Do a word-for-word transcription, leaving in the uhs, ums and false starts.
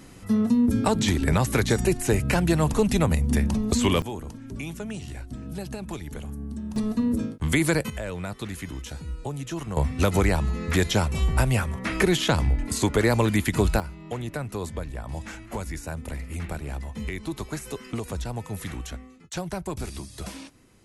Oggi le nostre certezze cambiano continuamente. Sul lavoro, in famiglia, nel tempo libero. Vivere è un atto di fiducia. Ogni giorno lavoriamo, viaggiamo, amiamo, cresciamo, superiamo le difficoltà. Ogni tanto sbagliamo, quasi sempre impariamo. E tutto questo lo facciamo con fiducia. C'è un tempo per tutto.